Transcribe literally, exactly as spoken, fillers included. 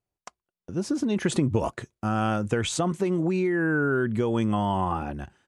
this is an interesting book. Uh, there's something weird going on.